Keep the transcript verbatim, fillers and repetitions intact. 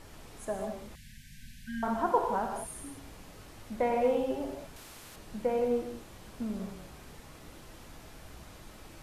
So, um, Hufflepuffs, they, they, hmm.